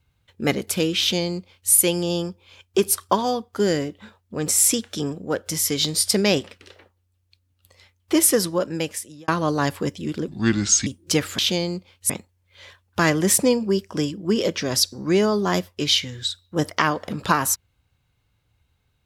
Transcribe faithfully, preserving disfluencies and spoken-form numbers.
meditation, singing. It's all good when seeking what decisions to make. This is what makes Yala Life with You really different. By listening weekly, we address real life issues without impossible.